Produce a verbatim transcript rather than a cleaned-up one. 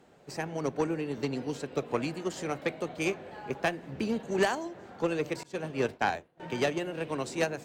sean monopolio de ningún sector político, sino aspectos que están vinculados con el ejercicio de las libertades, que ya vienen reconocidas de